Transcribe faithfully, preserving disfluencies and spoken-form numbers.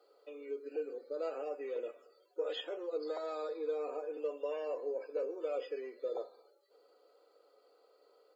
أن يضلله فلا هادي له، وأشهد أن لا إله إلا الله وحده لا شريك له،